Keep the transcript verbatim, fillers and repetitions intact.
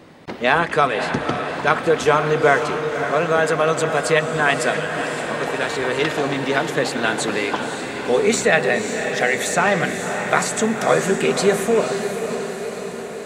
Ja, komm ich. Doktor John Liberty. Wollen wir also mal unseren Patienten einsammeln? Ich brauche vielleicht Ihre Hilfe, um ihm die Handfesseln anzulegen. Wo ist er denn? Sheriff Simon, was zum Teufel geht hier vor?